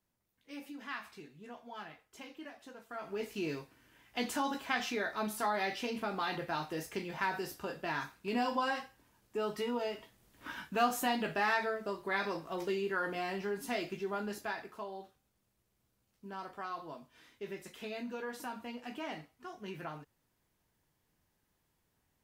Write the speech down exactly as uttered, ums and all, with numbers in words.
If you have to, you don't want it, take it up to the front with you and tell the cashier, I'm sorry, I changed my mind about this. Can you have this put back? You know what? They'll do it. They'll send a bagger, they'll grab a, a lead or a manager and say, hey, could you run this back to cold? Not a problem. If it's a canned good or something, again, don't leave it on the